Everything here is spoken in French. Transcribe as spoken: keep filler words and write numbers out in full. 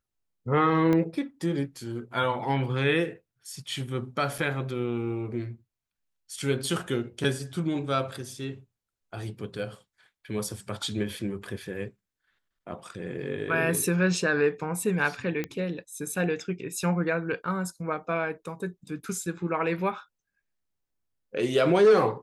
Hum, tu, tu, tu, tu. Alors, en vrai, si tu veux pas faire de... Si tu veux être sûr que quasi tout le monde va apprécier Harry Potter, puis moi, ça fait partie de mes films préférés. Ouais, Après, c'est vrai, j'y avais pensé, mais après, lequel? C'est ça le truc. Et si on regarde le un, est-ce qu'on va pas être tenté de tous vouloir les voir? il y a moyen.